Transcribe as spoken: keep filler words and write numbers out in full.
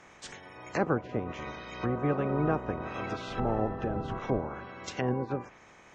ever-changing, revealing nothing of the small, dense core. Tens of